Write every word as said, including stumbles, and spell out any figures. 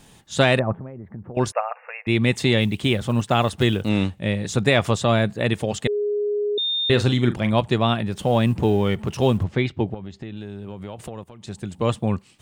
så er det automatisk en false start, fordi det er med til at indikere, så nu starter spillet. Mm. Øh, så derfor så er, er det forskel. Det jeg så lige vil bringe op, det var, at jeg tror inde på, på tråden på Facebook, hvor vi, stillede, hvor vi opfordrer folk til at stille spørgsmål,